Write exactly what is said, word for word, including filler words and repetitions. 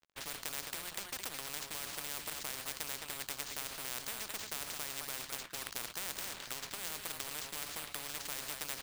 अगर कनेक्टिविटी में दोनों स्मार्टफोन यहाँ पर फाइव जी कनेक्टिविटी के साथ में आते हैं जो कि सात फाइव जी बैंड को सपोर्ट करते हैं। दोस्तों यहाँ पर दोनों smartphone to five G connect